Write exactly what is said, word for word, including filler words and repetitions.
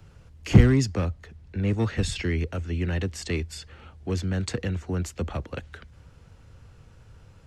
Carey's book, Naval History of the United States, was meant to influence the public.